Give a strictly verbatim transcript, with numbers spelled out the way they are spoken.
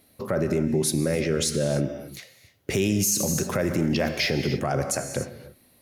Credit Impulse measures the pace of the credit injection to the private sector.